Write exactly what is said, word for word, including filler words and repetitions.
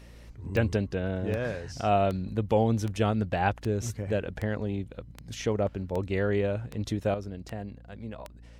Dun dun dun. Yes. Um, the bones of John the Baptist okay. that apparently showed up in Bulgaria in two thousand ten. I mean,